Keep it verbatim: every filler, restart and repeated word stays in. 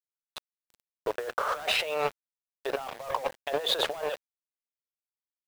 A little bit of crushing, did not buckle. And this is one that